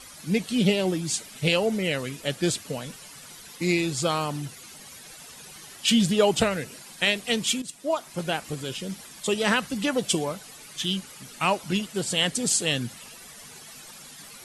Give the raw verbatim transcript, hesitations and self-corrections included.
Nikki Haley's Hail Mary at this point is um, she's the alternative. And and she's fought for that position, so you have to give it to her. She outbeat DeSantis and